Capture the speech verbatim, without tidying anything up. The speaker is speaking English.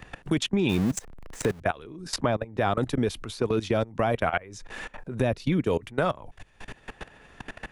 Which means, said Baloo, smiling down into Miss Priscilla's young bright eyes, that you don't know.